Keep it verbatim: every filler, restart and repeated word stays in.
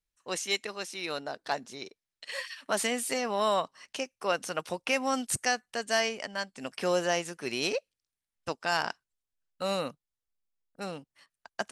教えてほしいような感じ。まあ、先生も結構そのポケモン使った材、なんていうの、教材作りとか、うん、うん。